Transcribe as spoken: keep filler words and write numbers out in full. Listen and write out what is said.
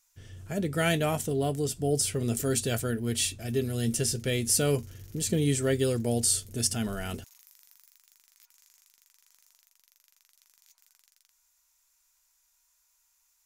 I had to grind off the Loveless bolts from the first effort, which I didn't really anticipate, so I'm just going to use regular bolts this time around.